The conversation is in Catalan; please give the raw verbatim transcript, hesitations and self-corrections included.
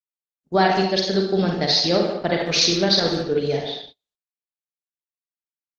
Guardi aquesta documentació per a possibles auditories.